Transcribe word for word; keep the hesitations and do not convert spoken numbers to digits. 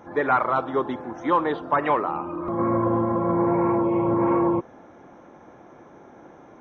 de la radiodifusión española.